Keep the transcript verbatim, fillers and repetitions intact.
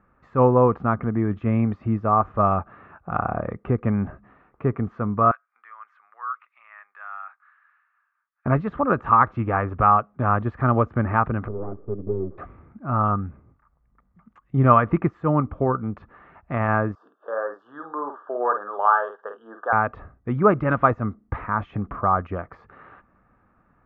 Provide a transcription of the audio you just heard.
solo. It's not going to be with James. He's off uh, uh, kicking kicking some butt, doing some work, and uh, and I just wanted to talk to you guys about uh, just kind of what's been happening for the last thirty days. Um, you know, I think it's so important as as you move forward in life that you've got that you identify some passion projects.